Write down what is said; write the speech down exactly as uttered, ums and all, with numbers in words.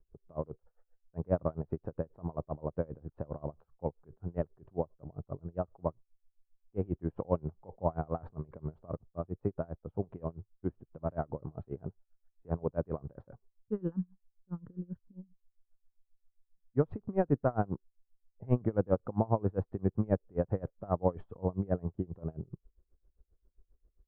taudut sen kerroin, niin sitten sä teet samalla tavalla töitä sit seuraavat kolmekymmentä neljäkymmentä vuotta, vaan tällainen jatkuva kehitys on koko ajan läsnä, mikä myös tarkoittaa sit sitä, että sunkin on pystyttävä reagoimaan siihen, siihen uuteen tilanteeseen. Kyllä, se on kyllä just niin. Jos sitten mietitään henkilöitä, jotka mahdollisesti nyt miettii, että hei, että tämä voisi olla mielenkiintoinen